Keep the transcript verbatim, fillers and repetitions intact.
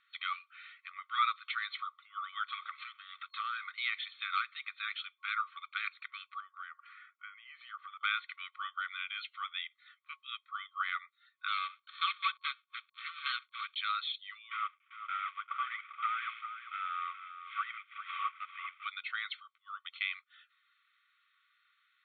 ago, and we brought up the transfer portal. We were talking football at the time, and he actually said, I think it's actually better for the basketball program than easier for the basketball program than it is for the football program. Um, how about that you have to adjust your uh, recruiting style um, for even philosophy when the transfer portal became